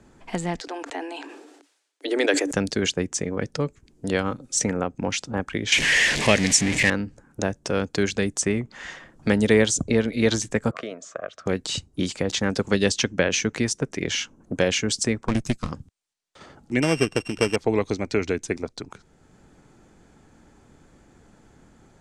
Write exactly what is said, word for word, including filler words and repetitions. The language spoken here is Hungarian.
ezzel tudunk tenni. Ugye mind a ketten tőzsdei cég vagytok, ugye a Színlab most április harmincadikán lett tőzsdei cég. Mennyire érz, ér, érzitek a kényszert, hogy így kell csináltok, vagy ez csak belső késztetés? Belső cégpolitika? Mi nem azért kezdtünk ezzel foglalkozni, mert tőzsdei cég lettünk.